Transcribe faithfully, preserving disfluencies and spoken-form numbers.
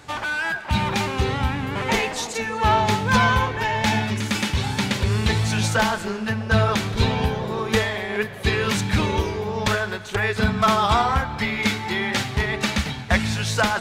H two O romance, exercising in the pool, yeah, it feels cool when it's raising my heartbeat, yeah, exercise.